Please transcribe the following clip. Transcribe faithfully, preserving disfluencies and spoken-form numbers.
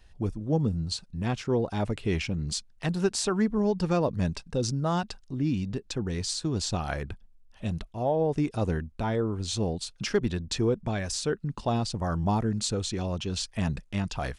with woman's natural avocations, and that cerebral development does not lead to race suicide, and all the other dire results attributed to it by a certain class of our modern sociologists and anti-feminists.